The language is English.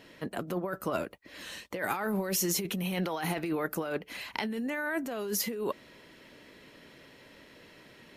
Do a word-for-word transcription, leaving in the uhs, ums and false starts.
of the workload. There are horses who can handle a heavy workload, and then there are those who